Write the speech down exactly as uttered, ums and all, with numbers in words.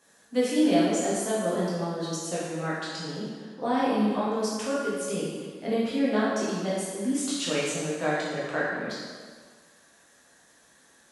The females, as several entomologists have remarked to me, lie in an almost torpid state, and appear not to evince the least choice in regard to their partners.